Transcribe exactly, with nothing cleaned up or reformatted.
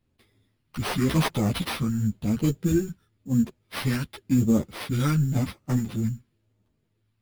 Die Fähre startet von Darebüll und fährt über Föhr nach Amrum.